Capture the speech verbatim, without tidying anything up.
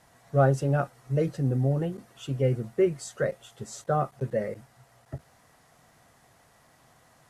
Rising up late in the morning, she gave a big stretch to start the day.